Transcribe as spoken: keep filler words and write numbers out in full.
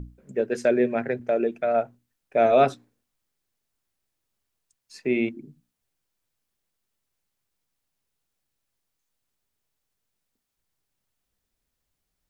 ya te sale más rentable cada, cada vaso. Sí,